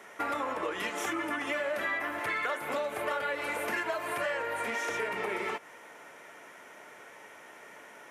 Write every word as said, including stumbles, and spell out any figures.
Ну і чує, та знов стара істина в серці щемить.